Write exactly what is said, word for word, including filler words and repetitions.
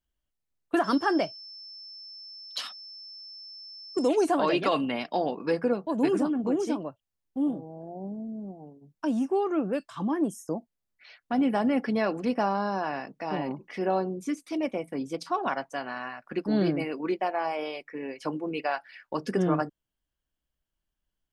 그래서 안 판대. 참. 너무 이상하지 않냐? 어이가 없네. 어, 왜 그러, 어, 너무 왜 그러는 거지? 너무 이상한 거야. 응. 오. 아, 이거를 왜 가만히 있어? 아니, 나는 그냥 우리가, 그러니까 어. 그런 시스템에 대해서 이제 처음 알았잖아. 그리고 음. 우리는 우리나라의 그 정부미가 어떻게 음. 돌아가는지